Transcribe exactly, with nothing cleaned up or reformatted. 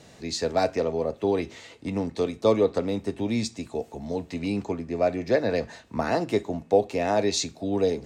riservati a lavoratori in un territorio altamente turistico, con molti vincoli di vario genere, ma anche con poche aree sicure